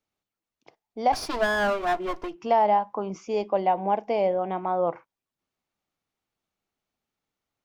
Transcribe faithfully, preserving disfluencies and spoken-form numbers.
La llegada de Gaviota y Clara coincide con la muerte de Don Amador.